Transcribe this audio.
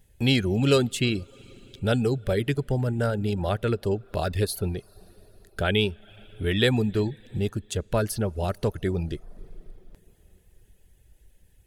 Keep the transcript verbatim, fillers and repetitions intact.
నీ రూములోంచి నన్ను బయటకు పొమ్మన్న నీ మాటలతో బాధేస్తుంది, కానీ వెళ్ళే ముందు నీకు చెప్పాల్సిన వార్తొకటి ఉంది.